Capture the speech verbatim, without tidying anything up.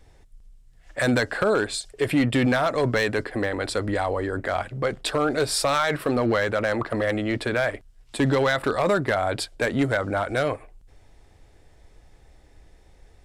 And the curse, if you do not obey the commandments of Yahweh your God, but turn aside from the way that I am commanding you today, to go after other gods that you have not known.